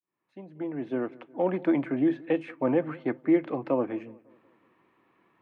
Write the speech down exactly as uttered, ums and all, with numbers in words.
Scenes been reserved only to introduce Edge whenever he appeared on television.